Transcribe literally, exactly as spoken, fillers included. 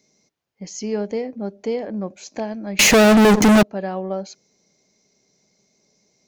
Hesíode no té no obstant això l'última paraula.